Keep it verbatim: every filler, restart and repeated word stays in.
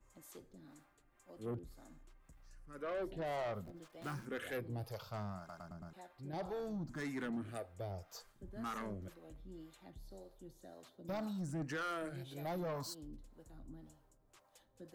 and sit down or to do some. فدا کرد بهر خدمت خلق نبود غیر محبت مرام دمی ز جهل نیاست